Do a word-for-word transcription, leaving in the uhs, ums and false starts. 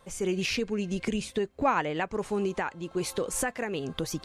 Essere discepoli di Cristo è quale? La profondità di questo sacramento si